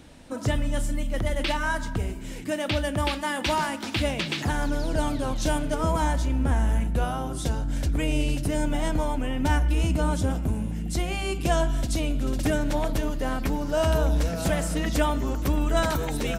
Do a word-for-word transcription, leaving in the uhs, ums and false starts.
재미였으니까 데려가줄게. 그래 원래 너와 나의 와이키케이. 아무런 걱정도 하지 말고서 리듬에 몸을 맡기고서 움직여. 친구들 모두 다 불러. 스트레스 전부 풀어. Speak